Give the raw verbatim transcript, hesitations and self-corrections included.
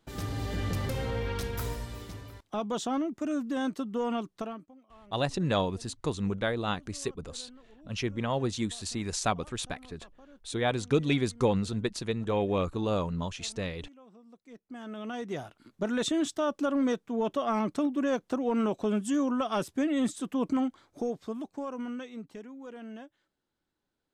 I let him know that his cousin would very likely sit with us, and she had been always used to see the Sabbath respected, so he had as good leave his guns and bits of indoor work alone while she stayed. Birleşen Ştatlaryň medeniýeti aňtyl direktor on dokuzunçy ýylda Aspen institutynyň howpsuzlyk forumunda interwýu berende